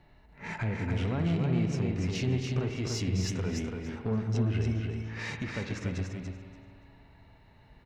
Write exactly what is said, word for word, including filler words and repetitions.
А это нежелание имеет свои причины в профессии мистера Ли. Он диджей. И в качестве